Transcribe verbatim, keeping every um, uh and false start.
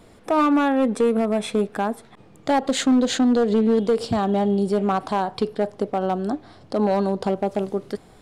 তো আমার যেই ভাবা সেই কাজ। তো এত সুন্দর সুন্দর রিভিউ দেখে আমি আর নিজের মাথা ঠিক রাখতে পারলাম না, তো মন উথাল পাথাল করতে